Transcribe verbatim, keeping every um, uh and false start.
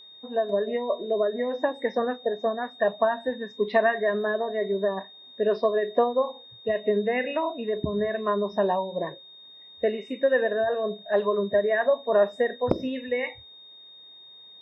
Las valio, lo valiosas que son las personas capaces de escuchar al llamado de ayudar, pero sobre todo de atenderlo y de poner manos a la obra. Felicito de verdad al, al voluntariado por hacer posible